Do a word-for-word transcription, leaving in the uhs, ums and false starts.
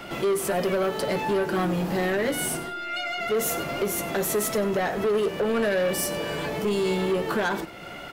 is uh, developed at Eurocom in Paris. This is a system that really honors the craft